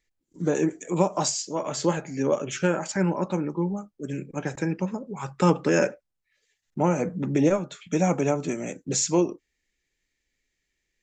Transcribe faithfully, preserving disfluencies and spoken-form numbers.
ب- رقص رقص واحد اللي رقص، مش كده احسن، انه قطع من جوه وبعدين رجع تاني بره وحطها بطريقه مرعب. بلياردو، بيلعب بلياردو يا مان، بس برضه